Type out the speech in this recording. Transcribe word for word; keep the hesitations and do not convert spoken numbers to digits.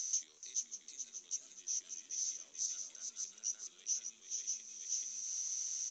és contindre les condicions inicials en tant que no es produeixin